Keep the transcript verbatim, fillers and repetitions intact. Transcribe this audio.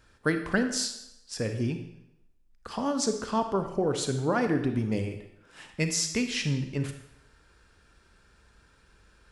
"Great Prince," said he, "cause a copper horse and rider to be made, and stationed in